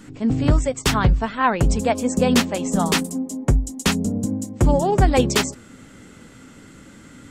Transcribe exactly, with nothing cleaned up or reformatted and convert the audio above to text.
and feels it's time for Harry to get his game face on. For all the latest